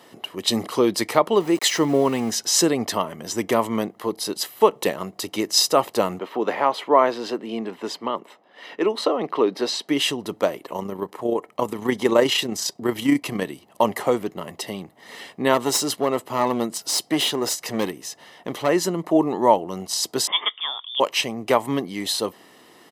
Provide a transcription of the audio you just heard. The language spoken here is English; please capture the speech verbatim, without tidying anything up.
which includes a couple of extra mornings sitting time as the government puts its foot down to get stuff done before the House rises at the end of this month. It also includes a special debate on the report of the Regulations Review Committee on COVID nineteen. Now, this is one of Parliament's specialist committees and plays an important role in specifically watching government use of